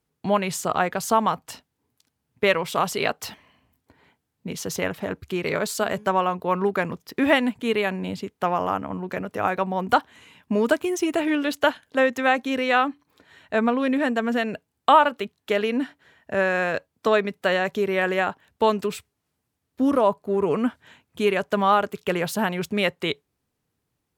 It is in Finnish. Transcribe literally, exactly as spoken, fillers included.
monissa aika samat perusasiat niissä self-help-kirjoissa. Että tavallaan kun on lukenut yhden kirjan, niin sitten tavallaan on lukenut jo aika monta muutakin siitä hyllystä löytyvää kirjaa. Mä luin yhden tämmöisen artikkelin toimittaja ja kirjailija Pontus Purokurun kirjoittama artikkeli, jossa hän just mietti